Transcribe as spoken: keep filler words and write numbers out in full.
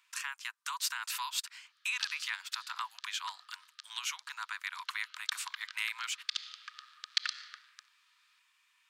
Gaatja, dat staat vast. Eerder dit jaar startte Aurubis al een onderzoek en daarbij werden ook werkplekken van werknemers